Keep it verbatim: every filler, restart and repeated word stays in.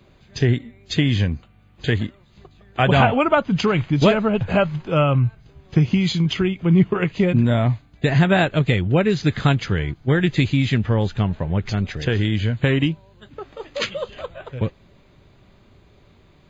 Tahitian. Tahitian. I don't. Well, what about the drink? Did what? you ever have um, Tahitian treat when you were a kid? No. How about, okay, what is the country? Where did Tahitian pearls come from? What country? Tahitian. Haiti. What?